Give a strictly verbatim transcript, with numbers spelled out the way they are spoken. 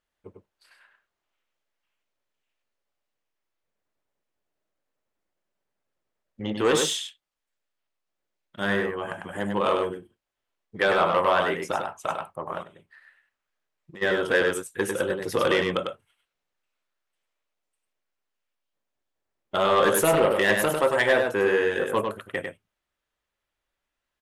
ميت وش. ايوه بح- بحبه قوي. جدع، برافو عليك، صح صح، برافو عليك. يلا طيب، اس- اسأل انت سؤالين بقى. اه اتصرف يعني، تصرف حاجات، آه، افكر كده.